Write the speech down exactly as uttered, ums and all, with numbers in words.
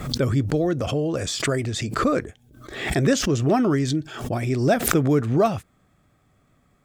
though he bored the hole as straight as he could. And this was one reason why he left the wood rough.